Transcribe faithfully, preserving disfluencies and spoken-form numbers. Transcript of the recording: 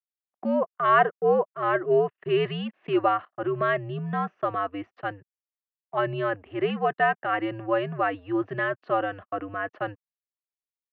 को आरओआरओ फेरी सेवाहरूमा निम्न समावेश छन्। अन्य धेरैवटा कार्यान्वयन वा योजना चरणहरूमा छन्।